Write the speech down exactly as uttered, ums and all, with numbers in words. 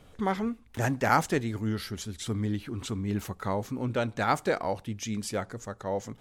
machen, dann darf der die Rührschüssel zur Milch und zum Mehl verkaufen und dann darf der auch die Jeansjacke verkaufen